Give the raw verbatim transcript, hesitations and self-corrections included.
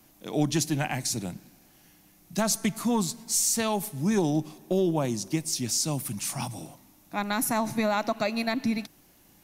or just in an accident. That's because self-will always gets yourself in trouble. Karena self-will atau keinginan diri